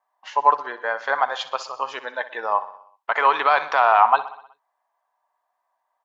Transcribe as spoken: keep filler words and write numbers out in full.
المشروع برضه بيبقى فاهم، معلش بس ما توهش منك كده. اه بعد كده قول لي بقى انت عملت